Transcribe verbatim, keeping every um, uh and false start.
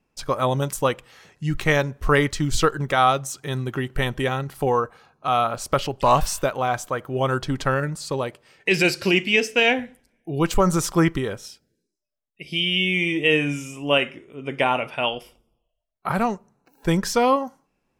elements. Like you can pray to certain gods in the Greek pantheon for uh, special buffs that last like one or two turns. So like, is Asclepius there? Which one's Asclepius? He is like the god of health. I don't think so.